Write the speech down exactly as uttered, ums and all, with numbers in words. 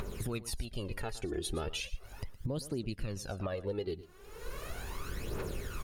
avoid speaking to customers much, mostly because of my limited